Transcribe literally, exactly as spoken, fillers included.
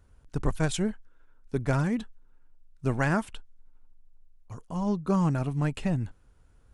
The professor, the guide, the raft, are all gone out of my ken.